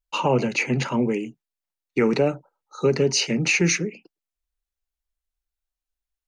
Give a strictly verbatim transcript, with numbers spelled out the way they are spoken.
泡的全长为，有的喝得前吃水。